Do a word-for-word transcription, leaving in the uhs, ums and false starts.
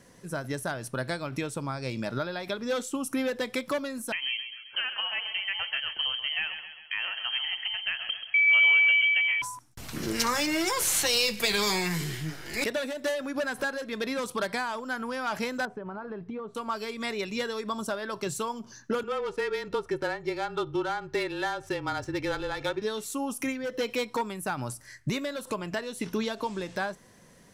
Ya sabes, por acá con el tío Soma Gamer. Dale like al video, suscríbete, que comienza. Ay, no sé, pero... ¿Qué tal, gente? Muy buenas tardes, bienvenidos por acá a una nueva agenda semanal del tío Soma Gamer. Y el día de hoy vamos a ver lo que son los nuevos eventos que estarán llegando durante la semana. Así que dale like al video, suscríbete, que comenzamos. Dime en los comentarios si tú ya completaste